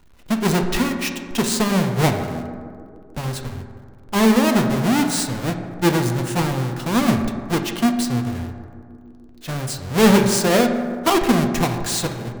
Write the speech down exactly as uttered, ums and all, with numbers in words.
It was attached to some rock. Boswell. I rather believe, sir, it is the foul climate which keeps him there. Johnson. Really, sir? How can you talk so?